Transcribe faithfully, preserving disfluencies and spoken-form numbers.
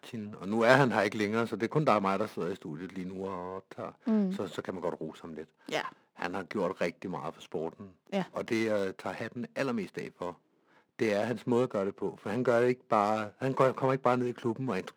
Martin, og nu er han her ikke længere, så det er kun der og mig, der sidder i studiet lige nu og tager, mm. så, så kan man godt rose ham lidt. Ja. Han har gjort rigtig meget for sporten, ja. Og det jeg tager hatten allermest af for, det er hans måde at gøre det på, for han gør det ikke bare, han kommer ikke bare ned i klubben og